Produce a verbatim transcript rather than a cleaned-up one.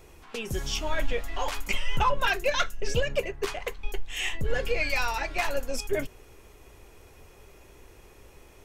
He's a Charger. Oh, oh my gosh, look at that. Look here, y'all. I got a description.